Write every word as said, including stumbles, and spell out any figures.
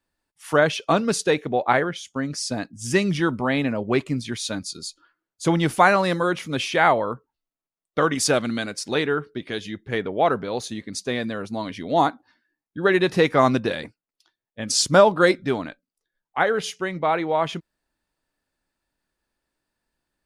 Fresh, unmistakable Irish Spring scent zings your brain and awakens your senses. So when you finally emerge from the shower, thirty-seven minutes later, because you pay the water bill so you can stay in there as long as you want, you're ready to take on the day. And smell great doing it. Irish Spring Body Wash